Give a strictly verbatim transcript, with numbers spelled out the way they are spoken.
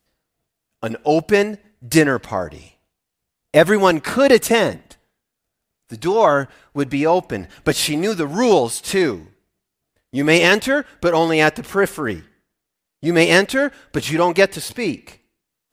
An open dinner party. Everyone could attend. The door would be open, but she knew the rules too. You may enter, but only at the periphery. You may enter, but you don't get to speak.